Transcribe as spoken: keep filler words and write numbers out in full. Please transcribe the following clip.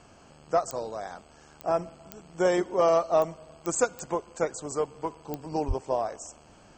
That's how old I am. Um, they were, um, the set-to-book text was a book called The Lord of the Flies.